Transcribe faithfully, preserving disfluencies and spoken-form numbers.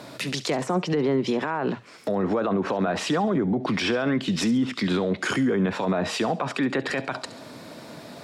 publications qui deviennent virales. On le voit dans nos formations. Il y a beaucoup de jeunes qui disent qu'ils ont cru à une information parce qu'elle était très particulière.